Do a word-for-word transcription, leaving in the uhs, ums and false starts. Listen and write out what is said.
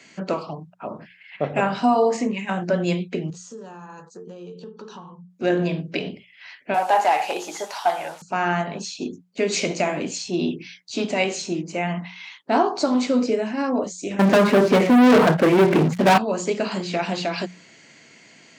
很多红包，然后新年还有很多年饼吃啊之类，就不同的年饼，然后大家也可以一起吃团圆饭，一起就全家人一起聚在一起这样。然后中秋节的话，我喜欢中秋节是因为有很多月饼吃，然后我是一个很喜欢很喜欢很